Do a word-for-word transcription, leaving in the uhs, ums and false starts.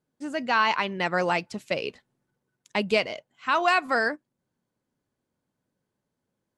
is a guy I never like to fade. I get it. However,